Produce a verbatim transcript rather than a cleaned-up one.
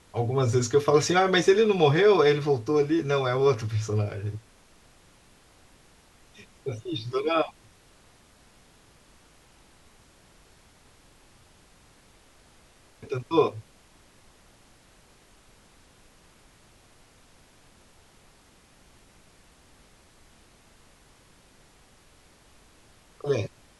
Algumas vezes que eu falo assim, ah, mas ele não morreu? Ele voltou ali? Não, é outro personagem. Assiste, Dorama? Tentou? É.